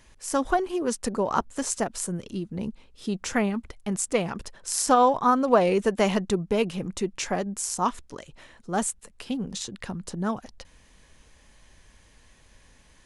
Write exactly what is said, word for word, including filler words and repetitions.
So when he was to go up the steps in the evening, he tramped and stamped so on the way that they had to beg him to tread softly, lest the king should come to know it.